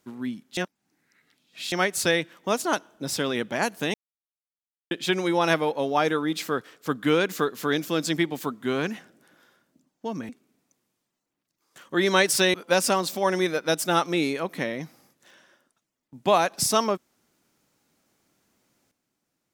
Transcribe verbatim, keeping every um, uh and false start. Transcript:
reach. She might say, well, that's not necessarily a bad thing. Shouldn't we want to have a, a wider reach for, for good, for, for influencing people for good? Well, maybe. Or you might say, that sounds foreign to me, that, that's not me. Okay. But some of